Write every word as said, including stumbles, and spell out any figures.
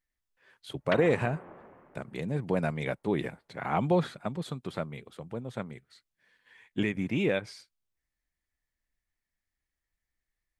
Su pareja también es buena amiga tuya. O sea, ambos, ambos son tus amigos, son buenos amigos. ¿Le dirías